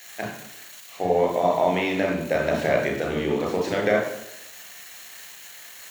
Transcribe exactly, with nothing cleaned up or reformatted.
ami nem tenne feltétlenül jót a focinak, de